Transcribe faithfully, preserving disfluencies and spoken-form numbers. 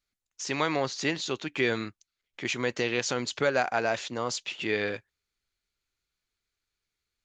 c'est moins mon style, surtout que, que je m'intéresse un petit peu à la, à la finance, puis que